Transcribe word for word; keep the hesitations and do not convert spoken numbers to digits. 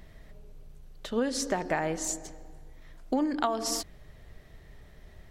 Tröstergeist, unaus